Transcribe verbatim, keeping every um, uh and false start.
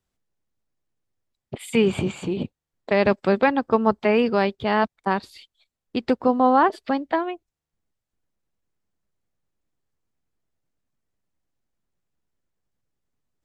Sí, sí, sí. Pero pues bueno, como te digo, hay que adaptarse. ¿Y tú cómo vas? Cuéntame.